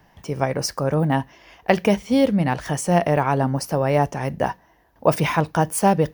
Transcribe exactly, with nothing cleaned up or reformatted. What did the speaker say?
فيروس كورونا الكثير من الخسائر على مستويات عدة. وفي حلقات سابقة